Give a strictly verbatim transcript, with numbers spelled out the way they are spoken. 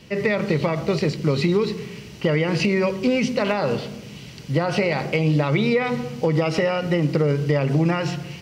Siete artefactos explosivos que habían sido instalados, ya sea en la vía o ya sea dentro de algunas